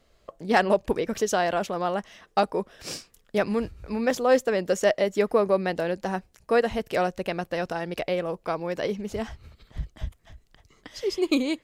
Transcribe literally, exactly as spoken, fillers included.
jään loppuviikoksi sairauslomalle, Aku. Ja mun, mun mielestä loistavinta on se, että joku on kommentoinut tähän, koita hetki olla tekemättä jotain, mikä ei loukkaa muita ihmisiä. Siis niin.